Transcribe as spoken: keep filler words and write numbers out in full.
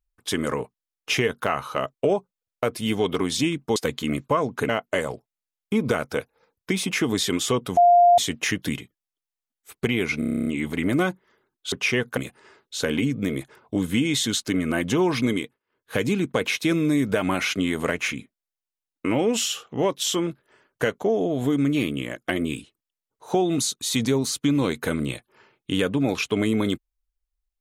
Цимеру ЧКХО от его друзей по с такими палками АЛ. И дата тысяча восемьсот восемьдесят четыре. В прежние времена с чеками, солидными, увесистыми, надежными, ходили почтенные домашние врачи. «Ну-с, Вотсон, какого вы мнения о ней?» Холмс сидел спиной ко мне, и я думал, что мои манипуляции